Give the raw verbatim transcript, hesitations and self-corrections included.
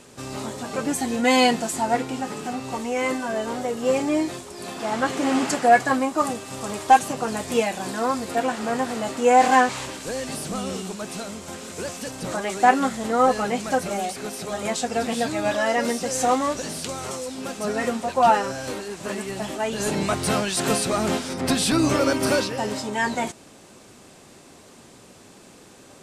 nuestros propios alimentos, saber qué es lo que estamos comiendo, de dónde viene, y además tiene mucho que ver también con conectarse con la tierra, ¿no? Meter las manos en la tierra y conectarnos de nuevo con esto que en realidad yo creo que es lo que verdaderamente somos, volver un poco a, a nuestras raíces. Es alucinante.